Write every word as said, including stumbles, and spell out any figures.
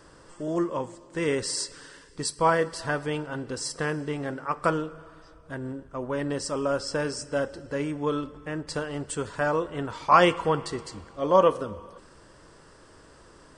All of this, despite having understanding and aql and awareness, Allah says that they will enter into hell in high quantity, a lot of them.